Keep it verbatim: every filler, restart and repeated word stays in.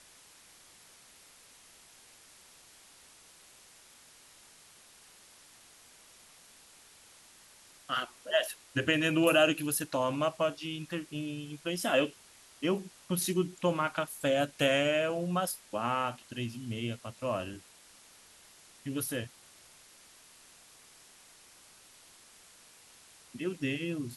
Ah, é, dependendo do horário que você toma, pode inter- influenciar. Eu, eu consigo tomar café até umas quatro, três e meia, quatro horas. E você? Meu Deus!